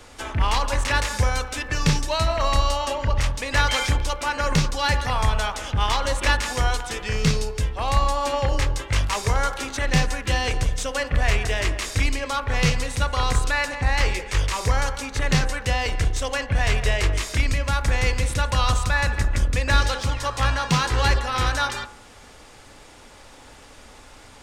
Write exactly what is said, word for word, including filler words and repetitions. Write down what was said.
I always got work to do. Whoa, me not gonna choke up on a rude boy corner. I always got work to do. Oh, I work each and every day. So when payday, give me my pay, Mister Bossman. Hey, I work each and every day. So when payday, give me my pay, Mister Bossman. Me not gonna choke up on a bad boy corner.